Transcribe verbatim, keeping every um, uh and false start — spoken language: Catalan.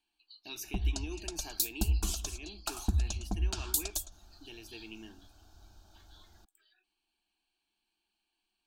Els que tingueu pensat venir, us preguem que us registreu al web de l'esdeveniment.